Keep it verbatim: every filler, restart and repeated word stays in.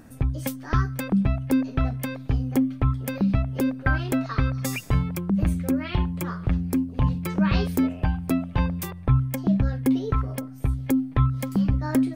Stop in the in the in grandpa. This grandpa and the driver. Take our peoples and go to